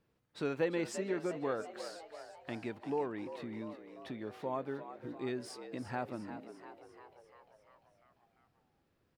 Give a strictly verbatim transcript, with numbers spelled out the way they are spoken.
so that they may see your good works and give glory to you, to your Father who is in heaven.